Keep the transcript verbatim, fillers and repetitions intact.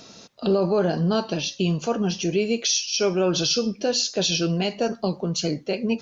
Elabora notes i informes jurídics sobre els assumptes que se sotmeten al Consell Tècnic